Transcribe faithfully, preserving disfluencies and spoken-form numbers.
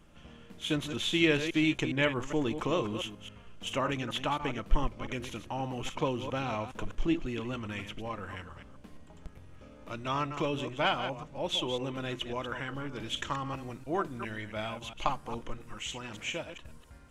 Since the C S V can never fully close, starting and stopping a pump against an almost closed valve completely eliminates water hammering. A non-closing valve also eliminates water hammer that is common when ordinary valves pop open or slam shut.